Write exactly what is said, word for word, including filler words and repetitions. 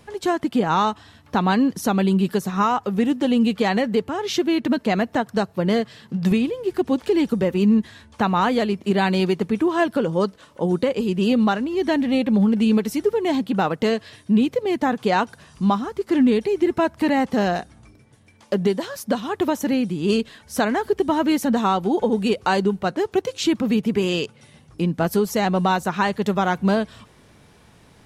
ජාතිකයා තමන් සමලිංගික සහ විරුද්ධ ලිංගික යන දෙපාර්ශවයටම කැමැත්තක් දක්වන ද්විලිංගික පුද්ගලයෙකු බැවින් තමා යළිත් ඉරානයේ වෙත පිටුවහල් කළහොත් ඔහුට එහිදී මරණීය දඬුවමට මුහුණ දීමට සිදුවන හැකි බවට නීතිමය තර්කයක් මහාධිකරණයට ඉදිරිපත් කර ඇත. දෙදහස් දහඅට වසරේදී සරණාගත භාවය සඳහා වූ ඔහුගේ අයදුම්පත ප්‍රතික්ෂේප වී තිබේ. ඉන්පසු සෑම මාස හයකට වරක්ම